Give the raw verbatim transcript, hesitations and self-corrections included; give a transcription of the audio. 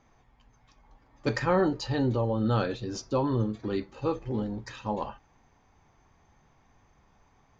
The current ten dollar note is dominantly purple in color.